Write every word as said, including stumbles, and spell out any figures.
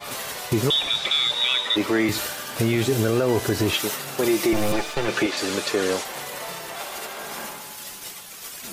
degrees and use it in the lower position when you're dealing with thinner pieces of material.